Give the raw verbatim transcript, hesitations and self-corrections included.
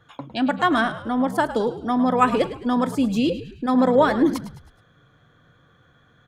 Yang pertama, nomor satu, nomor wahid, nomor siji, nomor one.